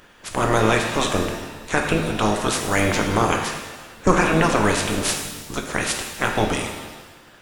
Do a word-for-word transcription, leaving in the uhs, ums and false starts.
by my late husband, Captain Adolphus Ranger March, who had another residence, the Crest, Appleby.